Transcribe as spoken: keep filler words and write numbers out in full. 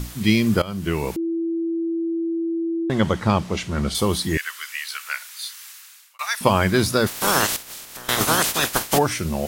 deemed undoable. Of accomplishment associated with these events. What I find is that inversely proportional